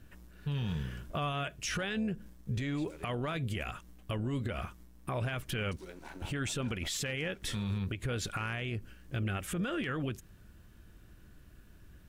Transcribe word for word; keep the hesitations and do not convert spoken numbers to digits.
Hmm. Uh, Tren du Aragua. Aruga. I'll have to hear somebody say it mm-hmm. because I am not familiar with